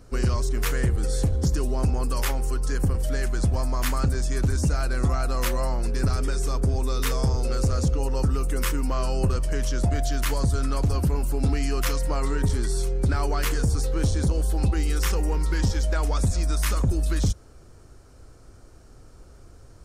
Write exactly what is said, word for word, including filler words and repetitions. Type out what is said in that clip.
We asking favors, still I'm on the hunt for different flavors. While my mind is here deciding right or wrong. Did I mess up all along? As I scroll up looking through my older pictures, bitches wasn't up the phone for me or just my riches. Now I get suspicious, all from being so ambitious. Now I see the circle vicious.